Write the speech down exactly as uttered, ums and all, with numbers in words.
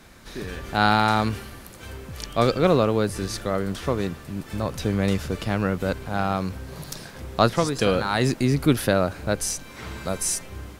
Yeah. Um, I've got a lot of words to describe him. It's probably not too many for camera, but um, I'd probably say nah, he's, he's a good fella. That's that's